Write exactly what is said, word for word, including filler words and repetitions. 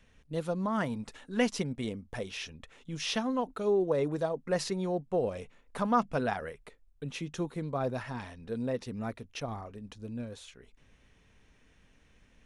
Never mind, let him be impatient. You shall not go away without blessing your boy. Come up, Alaric." And she took him by the hand and led him like a child into the nursery.